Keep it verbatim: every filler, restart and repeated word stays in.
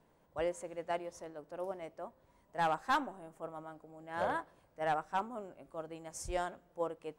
cual el secretario es el doctor Boneto, trabajamos en forma mancomunada, claro. trabajamos en, en coordinación, porque